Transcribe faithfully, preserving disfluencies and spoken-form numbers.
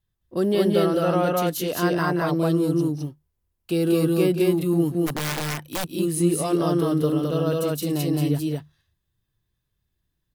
onye ndọrọndọrọ ọchịchị a na-akwanyere ùgwù kere òkè dị ukwuu n'ịkpụzi ọnọdụ ndọrọndọrọ ọchịchị Naịjirịa.